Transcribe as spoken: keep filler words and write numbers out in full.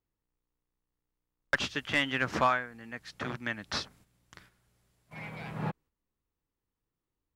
Watch the change of the fire in the next two minutes.